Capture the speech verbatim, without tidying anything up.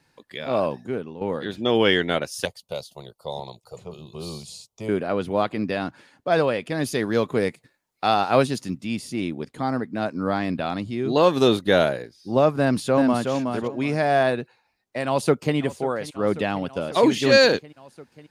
Oh, God. Oh, good Lord. There's no way you're not a sex pest when you're calling them caboose. caboose. Dude, I was walking down. By the way, can I say real quick, uh, I was just in D C with Connor McNutt and Ryan Donahue. Love those guys. Love them so them much. So much. But we had, and also Kenny DeForest rode down with us. Oh, shit. Doing, also, Kenny